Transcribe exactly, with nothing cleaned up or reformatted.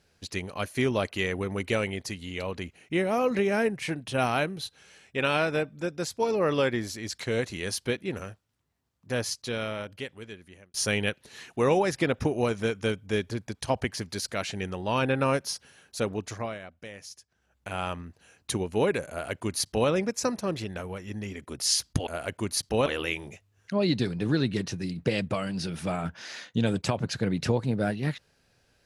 I feel like, yeah, when we're going into ye olde, ye olde ancient times, you know, the, the, the spoiler alert is, is courteous, but, you know, just uh, get with it if you haven't seen it. We're always going to put the, the, the, the topics of discussion in the liner notes, so we'll try our best um, to avoid a, a good spoiling, but sometimes you know what, you need a good, spo a good spoiling. Well, you do, and to really get to the bare bones of, uh, you know, the topics we're going to be talking about, you actually